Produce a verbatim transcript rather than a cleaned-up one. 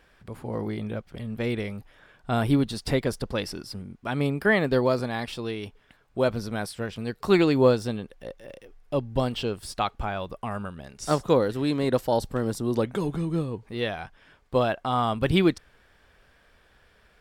before we ended up invading, uh, he would just take us to places. And, I mean, granted, there wasn't actually weapons of mass destruction. There clearly wasn't a, a bunch of stockpiled armaments. Of course, we made a false premise. It was like, go, go, go. Yeah, but um, but he would